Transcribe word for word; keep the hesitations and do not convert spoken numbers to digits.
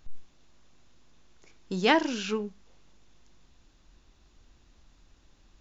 я ржу